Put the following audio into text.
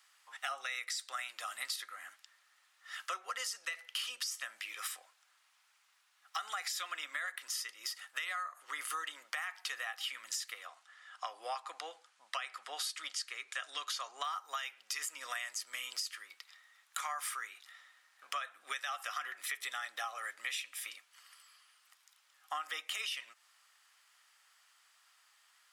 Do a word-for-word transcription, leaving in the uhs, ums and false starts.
L A Explained on Instagram. But what is it that keeps them beautiful? Unlike so many American cities, they are reverting back to that human scale. A walkable, bikeable streetscape that looks a lot like Disneyland's Main Street. Car-free, but without the one hundred fifty-nine dollars admission fee. On vacation,